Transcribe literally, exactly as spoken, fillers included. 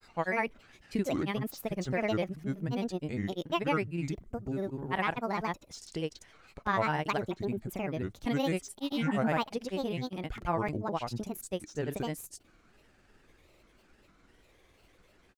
hard to enhance the conservative movement in a very blue, radical left state by electing conservative candidates and by educating and empowering Washington state citizens